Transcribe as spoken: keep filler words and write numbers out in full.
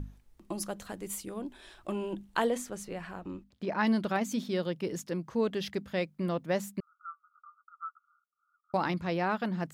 unserer Tradition und alles, was wir haben. Die einunddreißigjährige ist im kurdisch geprägten Nordwesten. Vor ein paar Jahren hat